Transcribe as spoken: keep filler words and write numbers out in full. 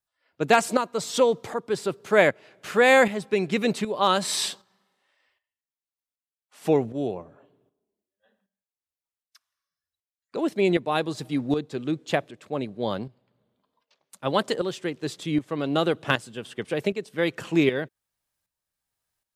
But that's not the sole purpose of prayer. Prayer has been given to us for war. Go with me in your Bibles, if you would, to Luke chapter twenty-one. I want to illustrate this to you from another passage of Scripture. I think it's very clear